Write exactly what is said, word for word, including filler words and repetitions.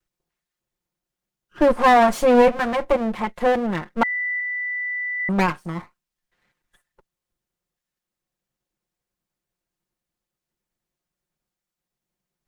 คือพอชีวิตมันไม่เป็นแพทเทิร์นอะมันลำบากนะ